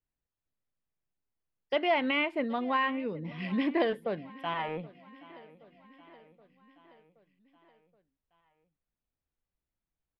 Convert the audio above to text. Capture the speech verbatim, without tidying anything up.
ก็เดือนแม่ฉันว่างๆอยู่นะถ้าเธอสนใจ